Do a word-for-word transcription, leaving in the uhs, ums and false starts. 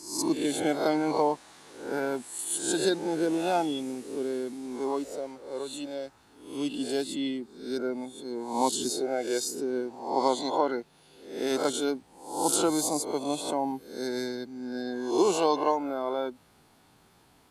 Śmiertelnym to e, przeciętny wielunianin, który był ojcem rodziny, dwójki dzieci, jeden młodszy synek jest poważnie chory. E, także potrzeby są z pewnością e, duże, ogromne, ale